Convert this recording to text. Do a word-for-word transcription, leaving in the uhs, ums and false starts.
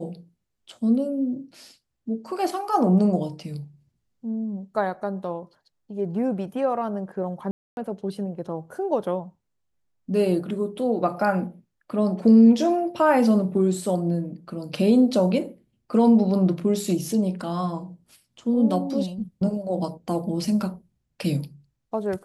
저는 뭐 크게 상관없는 것 같아요. 음, 그러니까 약간 더 이게 뉴 미디어라는 그런 관점에서 보시는 게 더 큰 거죠. 네, 그리고 또 약간 그런 공중파에서는 볼 수 없는 그런 개인적인 그런 부분도 볼 수 있으니까 저는 나쁘지 음, 않은 것 같다고 생각해요. 맞아요.